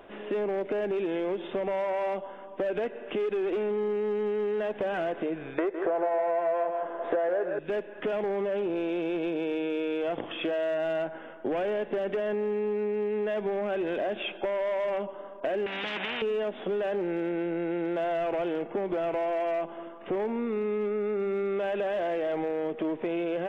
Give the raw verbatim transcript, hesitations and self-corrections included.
نيسرك لليسرى فذكر إن نفعت الذكرى سيذكر من يخشى ويتجنبها الأشقى الذي يصلى النار الكبرى ثم لا يموت فيها